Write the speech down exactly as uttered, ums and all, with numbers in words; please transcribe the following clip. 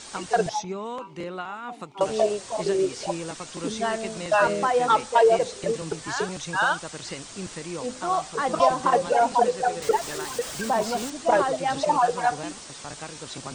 en funció de la facturació. És a dir, si la facturació d'aquest mes de febrer és entre un vint-i-cinc i un cinquanta per cent inferior a la facturació del mateix mes de febrer de l'any vint-i-cinc, la cotització en cas del govern es farà càrrec del cinquanta per cent.